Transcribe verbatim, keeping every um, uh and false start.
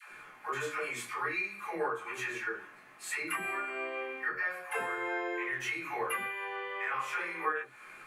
We're just going to use three chords, which is your C chord, your F chord, and your G chord. And I'll show you where